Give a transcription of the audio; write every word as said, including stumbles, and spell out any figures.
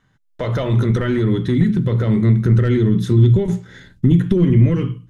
Пока он контролирует элиты, пока он контролирует силовиков, никто не может